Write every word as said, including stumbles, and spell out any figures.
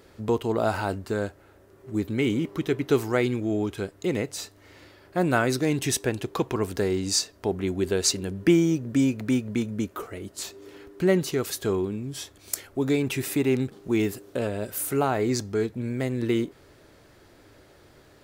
bottle I had uh, with me, put a bit of rainwater in it, and now it's going to spend a couple of days probably with us in a big, big, big, big, big crate. Plenty of stones. We're going to feed him with uh, flies, but mainly